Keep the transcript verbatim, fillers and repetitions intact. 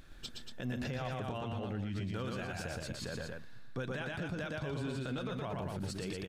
and then pay off the bondholder using those assets, he said. But that, that poses another problem for the state,